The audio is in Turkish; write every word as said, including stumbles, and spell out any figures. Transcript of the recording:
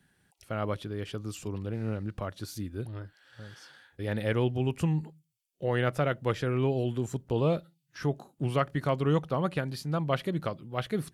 Fenerbahçe'de yaşadığı sorunların en önemli parçasıydı. Evet, evet. Yani Erol Bulut'un oynatarak başarılı olduğu futbola çok uzak bir kadro yoktu ama kendisinden başka bir kadro, başka bir